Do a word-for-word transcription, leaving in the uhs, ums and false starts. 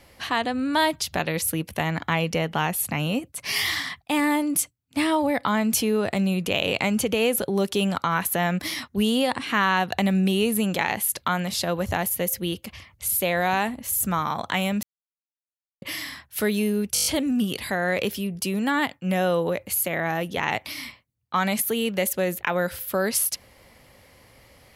Had a much better sleep than I did last night. And now we're on to a new day, and today's looking awesome. We have an amazing guest on the show with us this week, Sarah Small. I am for you to meet her. If you do not know Sarah yet, honestly, this was our first